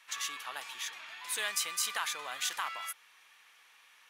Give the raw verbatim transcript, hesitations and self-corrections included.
只是一条赖皮蛇。虽然前期大蛇丸是大 boss。